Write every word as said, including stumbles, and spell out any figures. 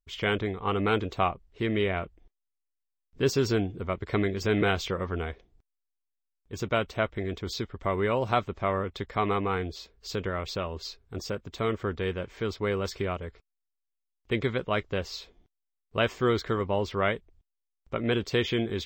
was chanting on a mountaintop, "Hear me out." This isn't about becoming a Zen master overnight. It's about tapping into a superpower. We all have the power to calm our minds, center ourselves, and set the tone for a day that feels way less chaotic. Think of it like this. Life throws curveballs, right? But meditation is